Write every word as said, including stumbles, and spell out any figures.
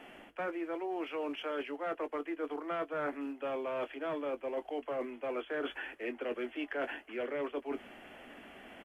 Estadi de Luz, on s'ha jugat el partit de tornada de la final de la Copa de les Cercs entre el Benfica i el Reus Deportiu.